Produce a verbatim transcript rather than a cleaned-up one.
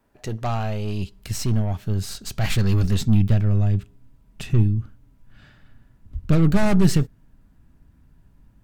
by casino offers, especially with this new Dead or Alive two. But regardless, if